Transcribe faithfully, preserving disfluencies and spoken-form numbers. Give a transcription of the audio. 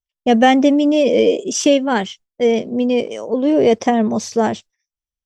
Ya bende mini e, şey var. E, mini oluyor ya termoslar.